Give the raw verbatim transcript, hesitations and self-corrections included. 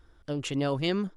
Don't you know him?